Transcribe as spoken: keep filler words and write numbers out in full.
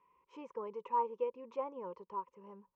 She's going to try to get Eugenio to talk to him.